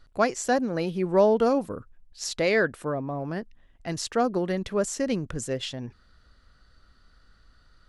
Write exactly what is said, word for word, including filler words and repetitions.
Quite suddenly he rolled over, stared for a moment, and struggled into a sitting position.